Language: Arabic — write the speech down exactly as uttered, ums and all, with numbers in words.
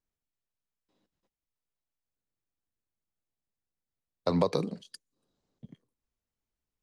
البطل.